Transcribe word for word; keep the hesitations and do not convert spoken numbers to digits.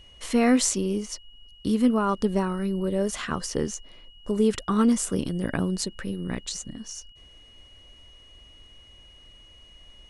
Pharisees, even while devouring widows' houses, believed honestly in their own supreme righteousness.